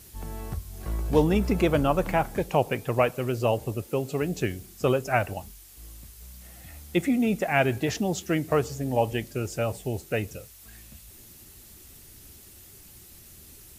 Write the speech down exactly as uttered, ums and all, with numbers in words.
We'll need to give another Kafka topic to write the result of the filter into, so let's add one. If you need to add additional stream processing logic to the Salesforce data,